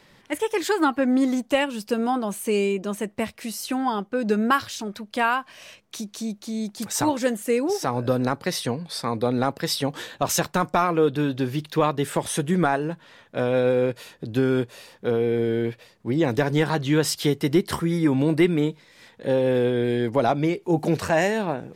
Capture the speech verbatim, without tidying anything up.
Est-ce qu'il y a quelque chose d'un peu militaire justement dans, ces, dans cette percussion, un peu de marche en tout cas, qui, qui, qui, qui ça, court je ne sais où? Ça en donne l'impression, ça en donne l'impression. Alors certains parlent de, de victoire des forces du mal, euh, de, euh, oui, un dernier adieu à ce qui a été détruit, au monde aimé. Euh, voilà, mais au contraire,